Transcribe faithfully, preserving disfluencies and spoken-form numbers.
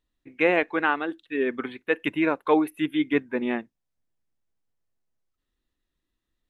الجاي هكون عملت بروجكتات كتير هتقوي السي في جدا يعني.